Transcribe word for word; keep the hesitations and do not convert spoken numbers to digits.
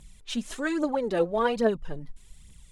She threw the window wide open.